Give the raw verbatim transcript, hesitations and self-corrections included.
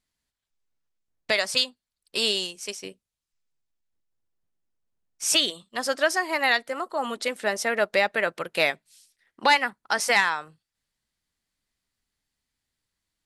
Pero sí, y sí, sí. Sí, nosotros en general tenemos como mucha influencia europea, pero porque, bueno, o sea,